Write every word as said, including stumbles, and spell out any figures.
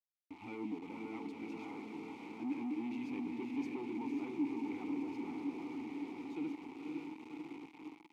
home or whatever, that was pretty straightforward. And, and, and as you say, if this building wasn't open, we would have a restaurant. So the